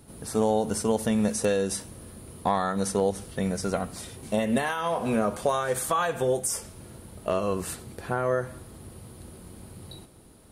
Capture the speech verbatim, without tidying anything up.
This little this little thing that says arm. This little thing that says arm. And now I'm going to apply five volts of power.